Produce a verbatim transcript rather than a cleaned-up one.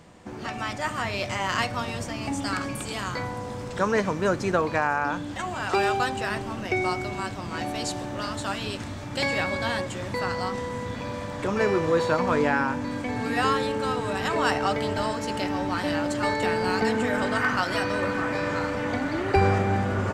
係咪即係誒 Icon U Singing Star 知啊？咁你從邊度知道㗎？因為我有關注 Icon 微博㗎嘛，同埋 Facebook 啦，所以跟住有好多人轉發咯。咁你會唔會想去啊？會啊，應該會啊，因為我見到好似幾好玩，又有抽獎啦，跟住好多學校啲人都會去。